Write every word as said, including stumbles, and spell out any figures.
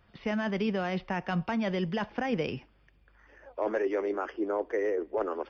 se han adherido a esta campaña del Black Friday? Hombre, yo me imagino que, bueno, nos